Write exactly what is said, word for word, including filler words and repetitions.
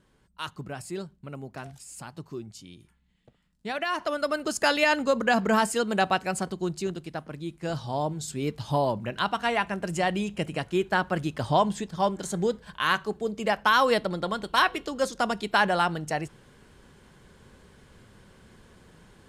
Aku berhasil menemukan satu kunci. Ya udah teman-temanku sekalian, gue udah berhasil mendapatkan satu kunci untuk kita pergi ke Home Sweet Home. Dan apakah yang akan terjadi ketika kita pergi ke Home Sweet Home tersebut? Aku pun tidak tahu ya teman-teman. Tetapi tugas utama kita adalah mencari